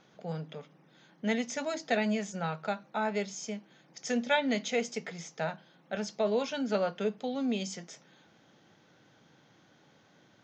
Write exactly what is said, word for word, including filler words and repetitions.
контур. На лицевой стороне знака аверси в центральной части креста расположен золотой полумесяц